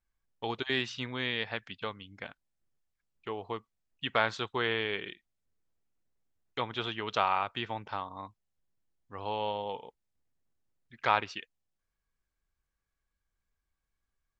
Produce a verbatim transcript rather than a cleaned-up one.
我对腥味还比较敏感，就我会一般是会，要么就是油炸、避风塘，然后咖喱蟹。